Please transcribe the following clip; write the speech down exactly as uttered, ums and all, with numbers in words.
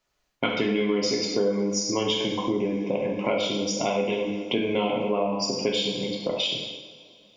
After numerous experiments, Munch concluded that Impressionist Again did not allow sufficient expression.